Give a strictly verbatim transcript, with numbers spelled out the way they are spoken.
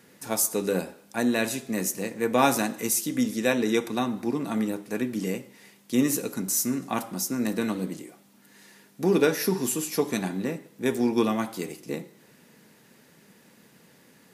hastalığı, alerjik nezle ve bazen eski bilgilerle yapılan burun ameliyatları bile geniz akıntısının artmasına neden olabiliyor. Burada şu husus çok önemli ve vurgulamak gerekli.